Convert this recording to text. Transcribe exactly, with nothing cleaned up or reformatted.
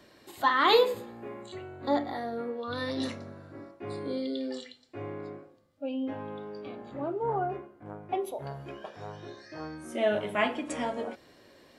Five? Uh-oh. One, two, three, and one more, and four. So if I could tell the